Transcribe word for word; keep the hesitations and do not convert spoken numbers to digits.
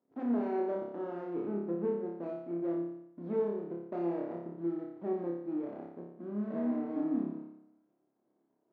kanalen är ju inte huvudsakligen gjord för att bli penetrerad. Mm. Eh,